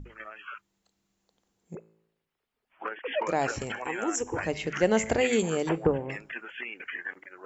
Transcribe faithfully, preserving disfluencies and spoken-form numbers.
Gracias. А музыку хочу для настроения любого.